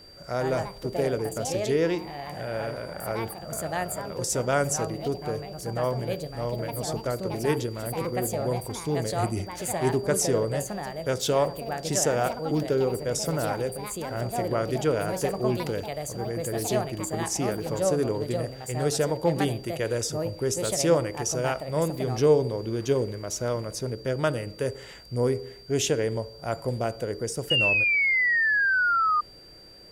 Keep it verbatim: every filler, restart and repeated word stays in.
alla tutela dei passeggeri, all'osservanza di tutte le norme, norme non soltanto di legge ma anche quelle di buon costume e di educazione, perciò ci sarà ulteriore personale, anche guardie giurate, oltre ovviamente agli agenti di polizia, alle forze dell'ordine, e noi siamo convinti che adesso con questa azione, che sarà non di un giorno o due giorni ma sarà un'azione permanente, noi riusciremo a combattere questo fenomeno.